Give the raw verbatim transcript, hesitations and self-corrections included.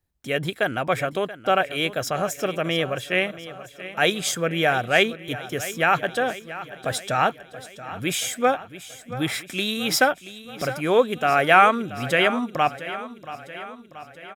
नवत्यधिकनवशतोत्तरएकसहस्रतमे वर्षे ऐश्वर्या रै इत्यस्याः च पश्चात् विश्वविश्लीसप्रतियोगितायां विजयं प्राप्नोत्।